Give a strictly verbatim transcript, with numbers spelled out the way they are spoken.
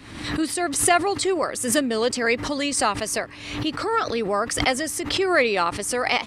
who served several tours as a military police officer. He currently works as a security officer at